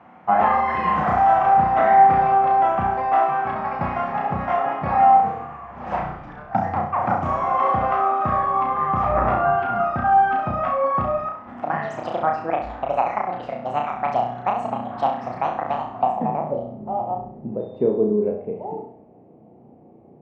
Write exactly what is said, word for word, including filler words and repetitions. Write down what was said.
बच्चों को दूर रखे।